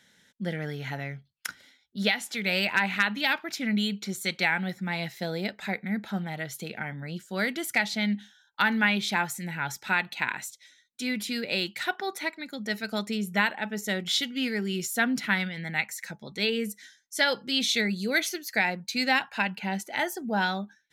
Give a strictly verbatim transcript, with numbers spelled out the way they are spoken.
Literally, Heather. Yesterday, I had the opportunity to sit down with my affiliate partner, Palmetto State Armory, for a discussion on my Shouse in the House podcast. Due to a couple technical difficulties, that episode should be released sometime in the next couple days. So be sure you're subscribed to that podcast as well